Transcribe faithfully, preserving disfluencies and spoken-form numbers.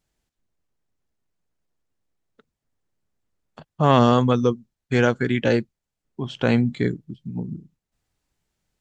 हाँ मतलब हेरा फेरी टाइप उस टाइम के उस मूवी।